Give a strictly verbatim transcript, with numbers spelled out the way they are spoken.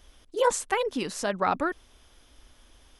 "Yes, thank you," said Robert.